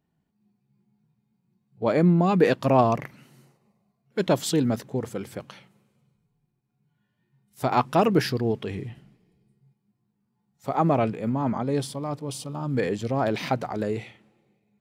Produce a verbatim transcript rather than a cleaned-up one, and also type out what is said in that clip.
وإما بإقرار بتفصيل مذكور في الفقه، فأقر بشروطه، فأمر الإمام عليه الصلاة والسلام بإجراء الحد عليه